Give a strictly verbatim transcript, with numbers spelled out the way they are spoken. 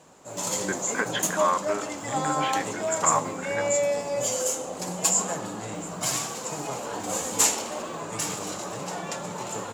Mit Patchkabel in verschiedenen Farben verwenden.